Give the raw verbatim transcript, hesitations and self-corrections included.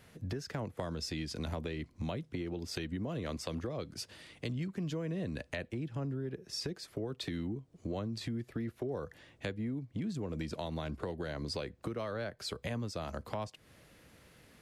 discount pharmacies and how they might be able to save you money on some drugs. And you can join in at eight hundred, six four two, one two three four. Have you used one of these online programs like GoodRx or Amazon or Cost?